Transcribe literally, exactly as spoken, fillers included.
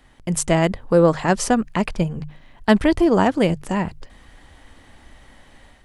Instead, we will have some acting, and pretty lively at that.